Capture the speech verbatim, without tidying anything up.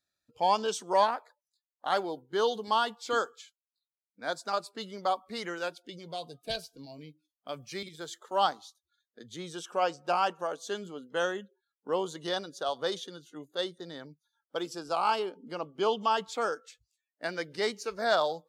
Upon this rock, I will build my church. And that's not speaking about Peter. That's speaking about the testimony of Jesus Christ. That Jesus Christ died for our sins, was buried, rose again, and salvation is through faith in Him. But He says, I'm going to build my church, and the gates of hell